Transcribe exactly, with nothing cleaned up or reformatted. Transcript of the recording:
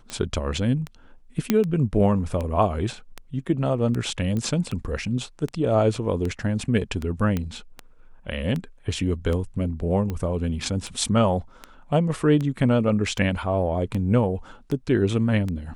said Tarzan. "If you had been born without eyes, you could not understand sense impressions that the eyes of others transmit to their brains. And, as you have both been born without any sense of smell, I am afraid you cannot understand how I can know that there is a man there."